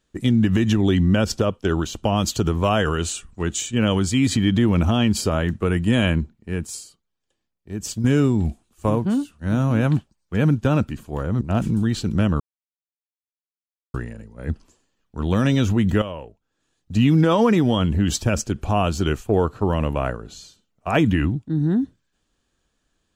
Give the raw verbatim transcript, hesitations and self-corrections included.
individually messed up their response to the virus, which, you know, is easy to do in hindsight. But again, it's it's new, folks. Mm-hmm. You know, we haven't we haven't done it before. I haven't, not in recent memory, anyway. We're learning as we go. Do you know anyone who's tested positive for coronavirus? I do. Mm-hmm.